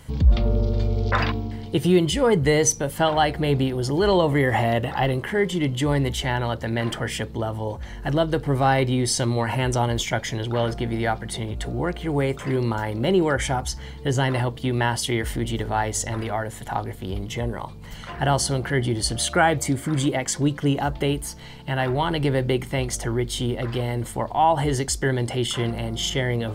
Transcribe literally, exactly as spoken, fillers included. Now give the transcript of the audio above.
If you enjoyed this but felt like maybe it was a little over your head, I'd encourage you to join the channel at the mentorship level. I'd love to provide you some more hands-on instruction as well as give you the opportunity to work your way through my many workshops designed to help you master your Fuji device and the art of photography in general. I'd also encourage you to subscribe to Fuji X Weekly Updates, and I want to give a big thanks to Richie again for all his experimentation and sharing of